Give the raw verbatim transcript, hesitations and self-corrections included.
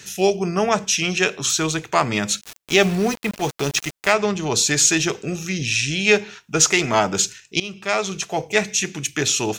fogo não atinja os seus equipamentos. E é muito importante que cada um de vocês seja um vigia das queimadas. E em caso de qualquer tipo de pessoa